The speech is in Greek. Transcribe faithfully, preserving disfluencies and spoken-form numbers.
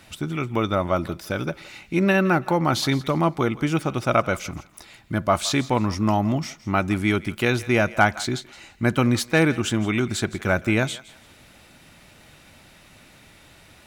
τίτλος, μπορείτε να βάλετε ό,τι θέλετε, είναι ένα ακόμα σύμπτωμα που ελπίζω θα το θεραπεύσουν. Με παυσίπονους νόμους, με αντιβιωτικές διατάξεις, με τον ιστέρι του Συμβουλίου της Επικρατείας,